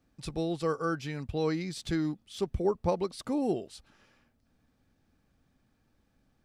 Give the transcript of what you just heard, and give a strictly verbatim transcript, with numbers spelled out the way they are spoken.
Principals are urging employees to support public schools.